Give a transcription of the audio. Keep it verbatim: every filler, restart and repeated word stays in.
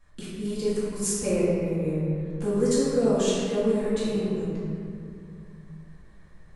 If Edith will spare Miriam, the little girl should go with her to England.